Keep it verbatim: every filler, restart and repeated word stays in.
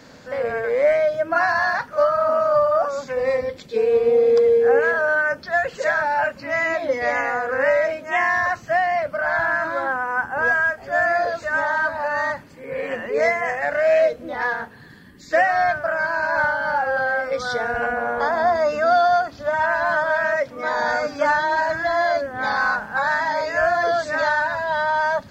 Ej, ma kosečky, čo šarče rejňa sebrala, čo šarče rejňa sebrala. Ajo žádná, já žádná, ajo žádná.